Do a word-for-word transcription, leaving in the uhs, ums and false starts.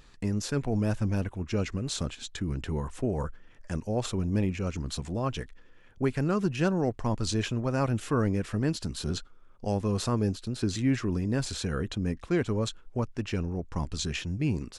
In simple mathematical judgments, such as two and two are four, and also in many judgments of logic, we can know the general proposition without inferring it from instances, although some instance is usually necessary to make clear to us what the general proposition means.